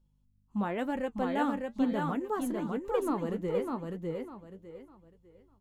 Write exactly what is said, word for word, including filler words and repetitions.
மழை வர்றப்பெல்லாம் இந்த மண் வாசனை எப்படிமா வருது வருது வருது